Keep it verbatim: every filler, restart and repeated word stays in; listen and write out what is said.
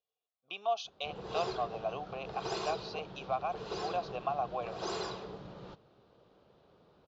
Vimos en torno de la lumbre agitarse y vagar figuras de mal agüero.